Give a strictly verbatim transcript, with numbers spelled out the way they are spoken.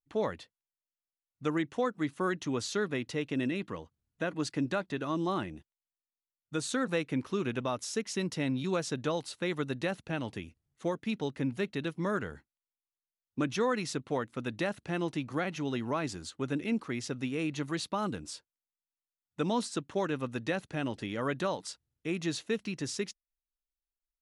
Report. The report referred to a survey taken in April that was conducted online. The survey concluded about six in ten U S adults favor the death penalty for people convicted of murder. Majority support for the death penalty gradually rises with an increase of the age of respondents. The most supportive of the death penalty are adults, ages fifty to sixty.